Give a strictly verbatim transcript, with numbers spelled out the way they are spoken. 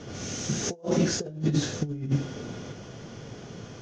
forty cents is free.